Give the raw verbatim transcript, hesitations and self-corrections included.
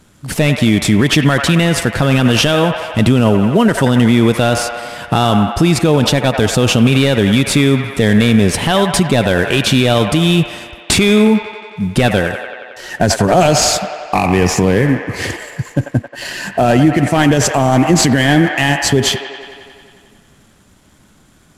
Thank you to Richard Martinez for coming on the show and doing a wonderful interview with us. Um, please go and check out their social media, their YouTube. Their name is Held Together, H E L D, Together. As for us, obviously, uh, you can find us on Instagram at Switch